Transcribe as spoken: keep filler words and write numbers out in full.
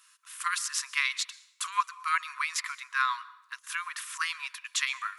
First is engaged, tore the burning wainscoting down, and threw it flaming into the chamber.